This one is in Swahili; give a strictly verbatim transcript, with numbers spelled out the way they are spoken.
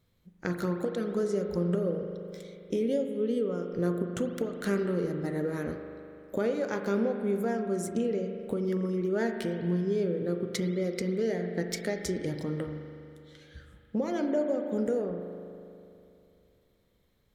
akaokota ngozi ya kondoo iliyovuliwa na kutupwa kando ya barabara. Kwa hiyo akaamua kuivaa ngozi ile kwenye mwili wake mwenyewe na kutembea tembea katikati ya kondoo. Mwana mdogo wa kondoo